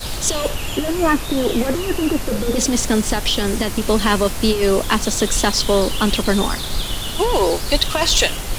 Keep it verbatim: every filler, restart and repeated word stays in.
So let me ask you, what do you think is the biggest misconception that people have of you as a successful entrepreneur? Oh, good question.